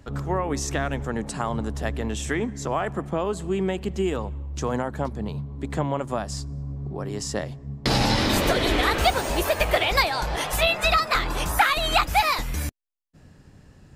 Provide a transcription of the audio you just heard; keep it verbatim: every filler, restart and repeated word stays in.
Look, we're always scouting for new talent in the tech industry, so I propose we make a deal. Join our company. Become one of us. What do you say?